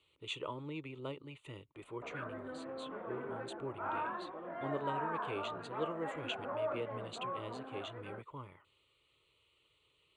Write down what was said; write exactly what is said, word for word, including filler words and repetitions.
They should only be lightly fed before training lessons or on sporting days. On the latter occasions, a little refreshment may be administered as occasion may require.